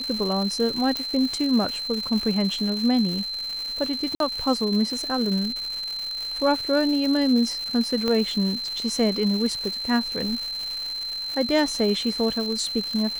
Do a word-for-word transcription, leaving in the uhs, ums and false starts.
plausible answer might have been too much for the comprehension of many, but it did not puzzle Missus Allen, for after only a moment's consideration she said in a whisper to Catherine, "I dare say she thought I was speaking of